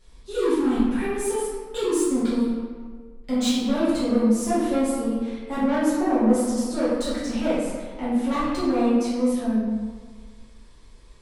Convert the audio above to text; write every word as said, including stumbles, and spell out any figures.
Leave my premises instantly!" And she waved her wings so fiercely that once more Mister Stork took to his and flapped away to his home.